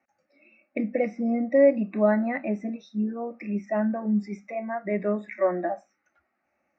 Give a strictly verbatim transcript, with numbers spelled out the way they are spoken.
El presidente de Lituania es elegido utilizando un sistema de dos rondas.